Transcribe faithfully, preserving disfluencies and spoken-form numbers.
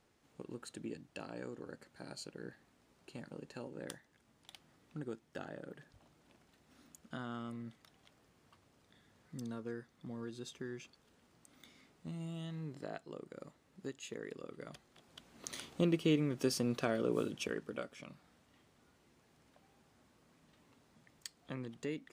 what looks to be a diode or a capacitor. Can't really tell there. I'm going to go with diode. Um, another, more resistors. And that logo, the Cherry logo, indicating that this entirely was a Cherry production. And the date